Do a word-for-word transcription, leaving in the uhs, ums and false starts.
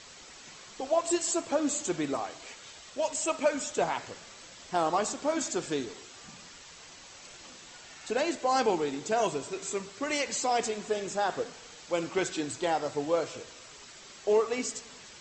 But what's it supposed to be like? What's supposed to happen? How am I supposed to feel? Today's Bible reading tells us that some pretty exciting things happen when Christians gather for worship. Or at least